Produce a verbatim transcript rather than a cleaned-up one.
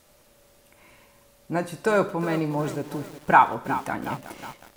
Znači, to je po meni možda tu pravo pitanje.